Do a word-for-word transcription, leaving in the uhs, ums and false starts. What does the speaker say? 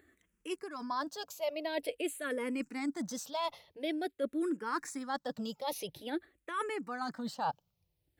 इक रोमांचक सेमिनार च हिस्सा लैने परैंत्त जिसलै में म्हत्तवपूर्ण गाह्क सेवा तकनीकां सिक्खियां तां में बड़ा खुश हा।